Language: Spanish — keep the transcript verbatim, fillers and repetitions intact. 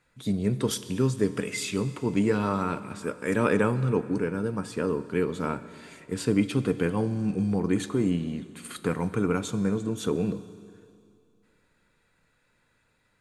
quinientos kilos de presión podía... o sea, era, era una locura, era demasiado, creo. O sea, ese bicho te pega un, un mordisco y te rompe el brazo en menos de un segundo.